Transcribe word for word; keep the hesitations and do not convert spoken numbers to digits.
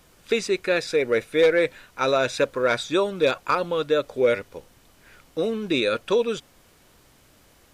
Física se refiere a la separación del alma del cuerpo. Un día todos